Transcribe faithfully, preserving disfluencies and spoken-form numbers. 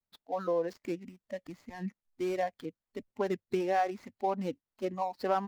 colores, que grita, que se altera, que te puede pegar y se pone, que no se va